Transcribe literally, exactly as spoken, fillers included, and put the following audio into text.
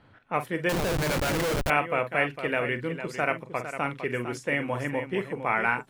افریدل ته مهرباني او په پیل کې لاوریدونکو سره په پاکستان کې د وروستیو مهمو پیښو په اړه